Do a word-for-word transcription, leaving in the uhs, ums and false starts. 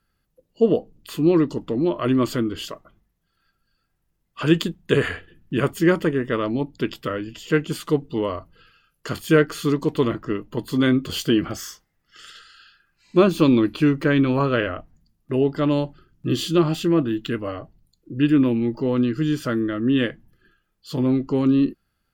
ほぼ積もることもありませんでした。張り切って八ヶ岳から持ってきた雪かきスコップは活躍することなく没年としています。マンションのきゅうかいの我が家、廊下の西の端まで行けば、ビルの向こうに富士山が見え、その向こうに